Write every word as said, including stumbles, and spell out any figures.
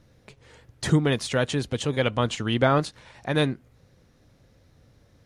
two minute stretches, but she'll get a bunch of rebounds. And then